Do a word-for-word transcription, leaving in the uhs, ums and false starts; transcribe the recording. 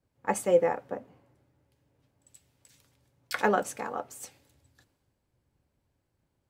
I say that, but I love scallops.